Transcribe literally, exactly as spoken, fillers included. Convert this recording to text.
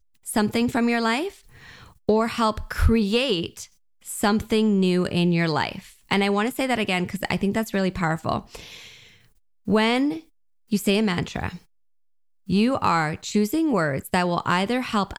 something from your life or help create something new in your life. And I want to say that again because I think that's really powerful. When you say a mantra, you are choosing words that will either help